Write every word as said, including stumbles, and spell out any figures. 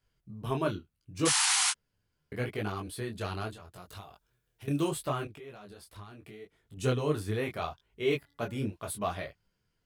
भंमल, जो नगर के नाम से जाना जाता था, हिंदुस्तान के राजस्थान के जलोर ज़िले का एक कदीम कस्बा है।